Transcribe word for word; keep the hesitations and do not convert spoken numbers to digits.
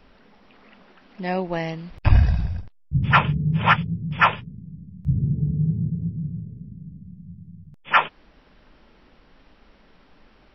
Know when.